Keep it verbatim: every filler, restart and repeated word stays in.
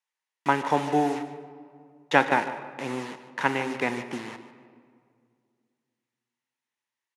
Mankombu jagat ing kaneng genti.